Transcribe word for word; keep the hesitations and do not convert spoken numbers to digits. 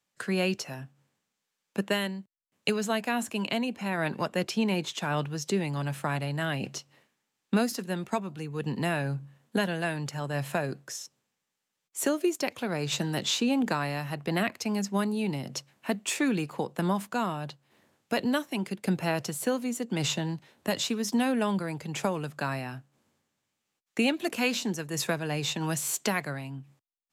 creator. But then, it was like asking any parent what their teenage child was doing on a Friday night. Most of them probably wouldn't know, let alone tell their folks. Sylvie's declaration that she and Gaia had been acting as one unit had truly caught them off guard, but nothing could compare to Sylvie's admission that she was no longer in control of Gaia. The implications of this revelation were staggering.